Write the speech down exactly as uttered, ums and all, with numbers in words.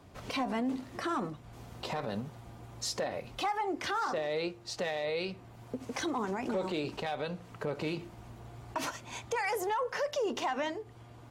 Kevin, come. Kevin, stay. Kevin, come. Stay, stay. Come on, right now. Cookie, Kevin, cookie. There is no cookie, Kevin.